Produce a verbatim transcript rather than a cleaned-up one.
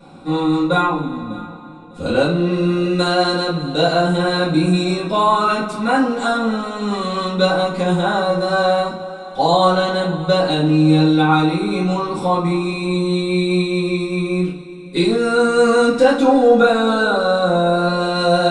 بعض فلما نبأها به قالت من أنبأك هذا قال نبأني العليم الخبير إن تتوبا